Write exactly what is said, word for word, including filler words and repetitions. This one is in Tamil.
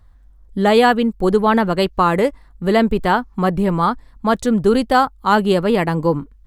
லயாவின் பொதுவான வகைப்பாடு விலம்பிதா, மத்யமா மற்றும் துரிதா ஆகியவை அடங்கும்.